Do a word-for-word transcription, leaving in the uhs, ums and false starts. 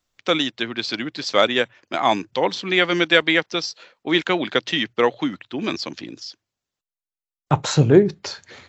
lite hur det ser ut i Sverige med antal som lever med diabetes och vilka olika typer av sjukdomen som finns. Absolut.